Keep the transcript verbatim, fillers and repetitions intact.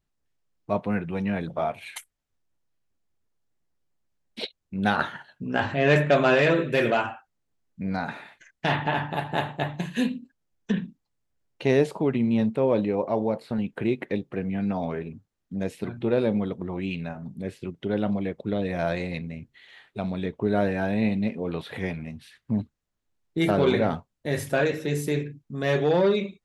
Voy a poner dueño del bar. Nah, Nah, era el camarero del bar. nah. ¿Qué descubrimiento valió a Watson y Crick el premio Nobel? La estructura de la hemoglobina, la estructura de la molécula de A D N, la molécula de A D N o los genes. Mm, está Híjole, dura. está difícil. Me voy